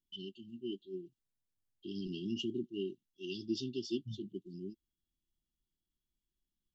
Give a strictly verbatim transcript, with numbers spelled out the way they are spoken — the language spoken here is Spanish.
Nosotros mismos que, que, que generamos nosotros, pues ellos dicen que sí, siempre cuando